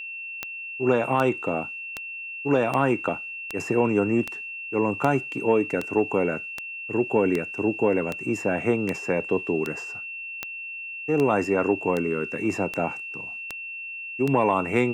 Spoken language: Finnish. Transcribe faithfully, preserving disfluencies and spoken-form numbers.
Tulee aikaa, tulee aika, ja se on jo nyt, jolloin kaikki oikeat rukoilijat, rukoilijat rukoilevat Isää hengessä ja totuudessa. Sellaisia rukoilijoita Isä tahtoo. Jumala on henki,